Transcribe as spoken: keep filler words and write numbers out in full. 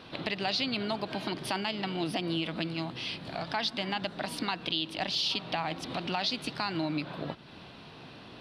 Предложений много по функциональному зонированию. Каждое надо просмотреть, рассчитать, подложить экономику.